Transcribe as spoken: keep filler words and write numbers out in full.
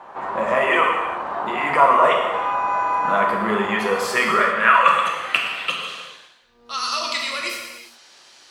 Hey, you. You got a light? I could really use a cig right now.